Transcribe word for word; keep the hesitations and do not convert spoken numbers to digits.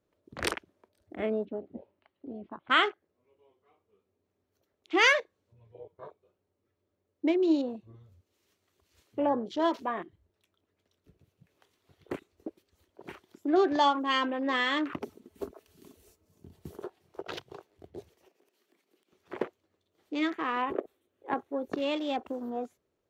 อันนี้ชุดนี่ค่ะฮะฮะไม่มีกล่มชอบอ่ะรูดลองทำแล้วนะนี่นะคะอัปปูเชเรียพุงเอส